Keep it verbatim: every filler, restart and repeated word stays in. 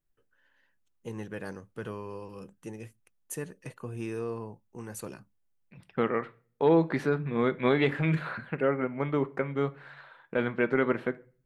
en el verano, pero tiene que ser escogido una sola. Qué horror. O quizás me voy, me voy viajando alrededor del mundo buscando la temperatura perfecta.